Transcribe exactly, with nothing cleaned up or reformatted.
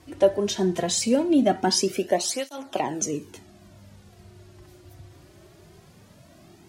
de concentració ni de pacificació del trànsit.